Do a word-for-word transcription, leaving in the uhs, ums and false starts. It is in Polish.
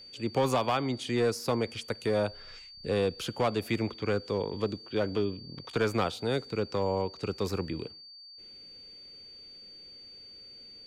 Czyli poza wami, czy jest, są jakieś takie e, przykłady firm, które to według jakby, które znasz, nie? Które to, które to zrobiły?